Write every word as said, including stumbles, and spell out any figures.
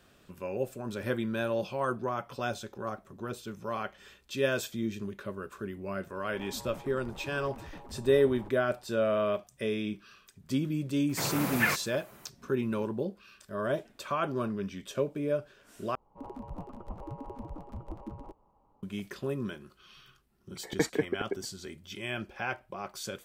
of all forms of heavy metal, hard rock, classic rock, progressive rock, jazz fusion. We cover a pretty wide variety of stuff here on the channel. Today we've got uh, a D V D C D set, pretty notable. All right, Todd Rundgren's Utopia, Klingman. This just came out. This is a jam-packed box set